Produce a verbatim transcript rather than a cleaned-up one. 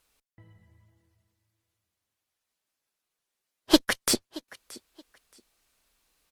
へくち、へくち、へくち。